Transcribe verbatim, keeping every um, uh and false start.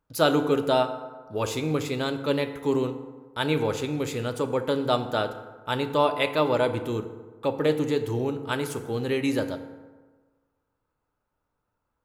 चालू करता, washing मशिनान connect करून आनी वॉशिंग मशिनाचो बटन दामतात आनी तो एका वरा भितूर कपडे तुजे धुवन आनी सुकोवन रेडी जाता.